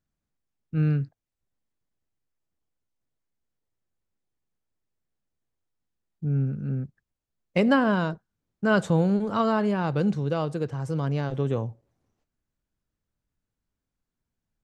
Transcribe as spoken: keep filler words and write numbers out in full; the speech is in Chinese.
嗯嗯嗯，哎，那那从澳大利亚本土到这个塔斯马尼亚有多久？